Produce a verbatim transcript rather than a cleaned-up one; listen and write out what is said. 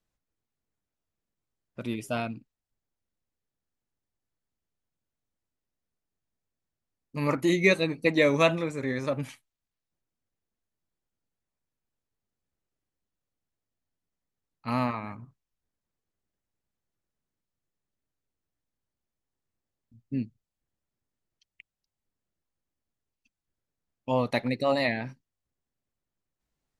Seriusan. Nomor tiga ke kejauhan lu seriusan. Ah, hmm. Oh, teknikalnya ya.